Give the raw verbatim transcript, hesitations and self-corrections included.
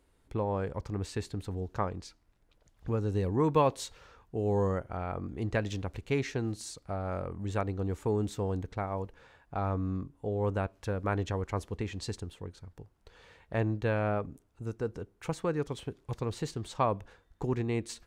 deploy autonomous systems of all kinds, whether they are robots or um, intelligent applications uh, residing on your phones or in the cloud, um, or that uh, manage our transportation systems, for example. And uh, the, the, the Trustworthy Autonomous Systems Hub coordinates